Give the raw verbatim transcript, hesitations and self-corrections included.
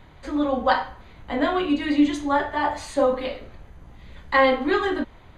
It's a little wet. And then what you do is you just let that soak in. And really the